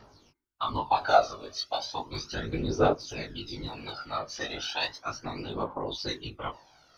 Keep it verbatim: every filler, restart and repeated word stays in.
Оно показывает способность Организации Объединенных Наций решать основные вопросы и проблемы.